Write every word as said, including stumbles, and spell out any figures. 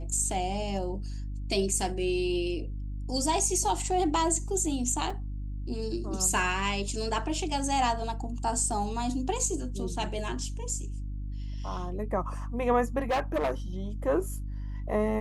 Excel, tem que saber usar esse software básicozinho, sabe? Um, um site, não dá para chegar zerada na computação, mas não precisa tu saber nada específico. Ah, legal. Amiga, mas obrigada pelas dicas. É...